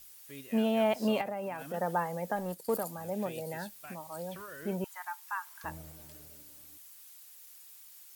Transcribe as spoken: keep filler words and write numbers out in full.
มีมีอะไรอยากจะระบายไหมตอนนี้พูดออกมาได้หมดเลยนะหมอยินดีจะรับฟังค่ะ